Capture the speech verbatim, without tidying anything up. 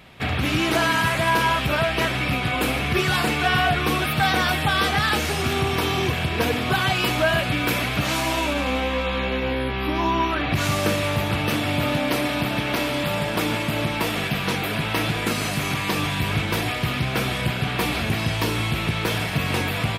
Bila ada pengertiku, bilang terus terang padaku, lebih baik begitu.